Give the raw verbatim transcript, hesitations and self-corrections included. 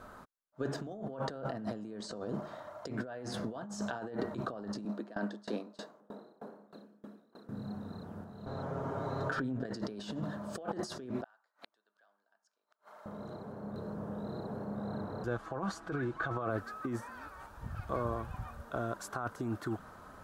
With more water and healthier soil, Tigray's once arid ecology began to change. Green vegetation fought its way back into the brown landscape. The forestry coverage is uh, uh, starting to